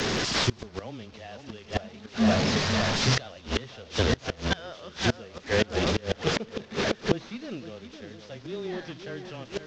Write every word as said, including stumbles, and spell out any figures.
super Roman Catholic, like, like she's got like bishops in her family. Oh. She's like crazy, yeah. But she didn't go to church. Like we only went to church on